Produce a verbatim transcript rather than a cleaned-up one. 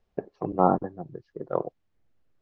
そんなあれなんですけど、